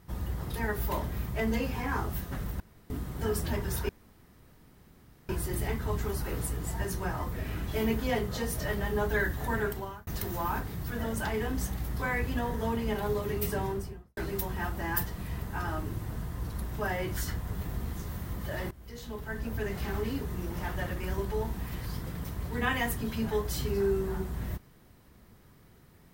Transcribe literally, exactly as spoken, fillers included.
They're full. And they have those type of spaces and cultural spaces as well. And again, just an, another quarter block to walk for those items where, you know, loading and unloading zones, you know, certainly will have that. Um, but the additional parking for the county, we have that available. We're not asking people to